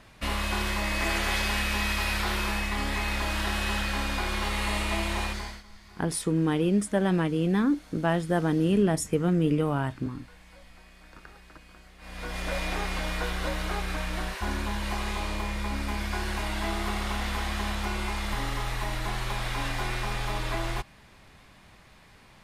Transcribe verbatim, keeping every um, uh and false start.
Els submarins de la Marina va esdevenir la seva millor arma.